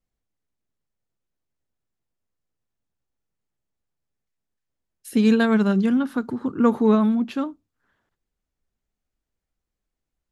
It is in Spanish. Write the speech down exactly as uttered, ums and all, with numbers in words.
Sí, la verdad, yo en la facu ju- lo jugaba mucho.